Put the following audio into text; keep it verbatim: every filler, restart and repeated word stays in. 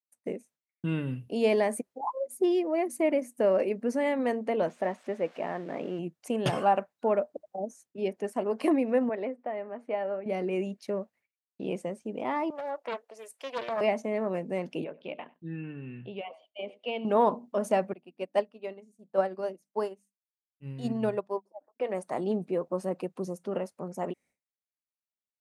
Mm. Y él así: "Ay, sí, voy a hacer esto". Y, pues, obviamente, los trastes se quedan ahí sin lavar por horas, y esto es algo que a mí me molesta demasiado, ya le he dicho, y es así de: "Ay, no, pero, pues, es que yo lo voy a hacer en el momento en el que yo quiera". Mm. Y yo así de: "Es que no, o sea, porque qué tal que yo necesito algo después, y no Mm. lo puedo usar porque no está limpio, cosa que, pues, es tu responsabilidad".